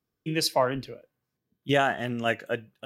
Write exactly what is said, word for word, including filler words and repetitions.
this far into it. Yeah, and like a,